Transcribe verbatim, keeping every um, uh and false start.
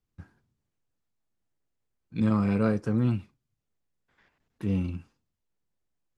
Não, herói também? Tem.